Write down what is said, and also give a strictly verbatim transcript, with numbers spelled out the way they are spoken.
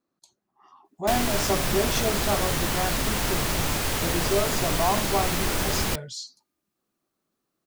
When a subglacial tunnel began leaking, the results are long winding fissures.